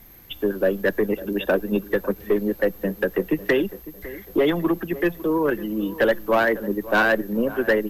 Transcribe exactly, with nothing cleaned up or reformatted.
da independência dos Estados Unidos, que aconteceu em mil setecentos e setenta e seis, e aí um grupo de pessoas, de intelectuais, militares, membros da elite